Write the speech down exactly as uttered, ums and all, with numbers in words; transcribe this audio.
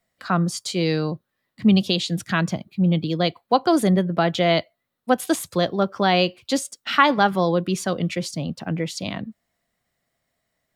comes to communications, content, community? Like, what goes into the budget? What's the split look like? Just high level would be so interesting to understand.